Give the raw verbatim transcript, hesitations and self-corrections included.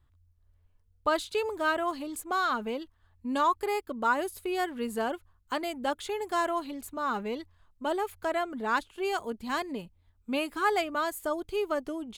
પશ્ચિમ ગારો હિલ્સમાં આવેલ Nokrek biosphere reserve અને દક્ષિણ ગારો હિલ્સમાં આવેલ બલફકરમ રાષ્ટ્રીય ઉદ્યાનને મેઘાલયમાં સૌથી વધુ